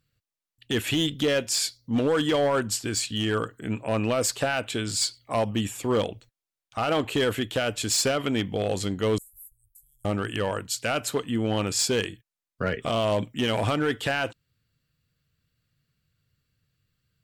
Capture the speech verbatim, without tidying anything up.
if he gets more yards this year and on less catches, I'll be thrilled. I don't care if he catches seventy balls and goes one hundred yards. That's what you want to see. Right. Um, you know, one hundred catches.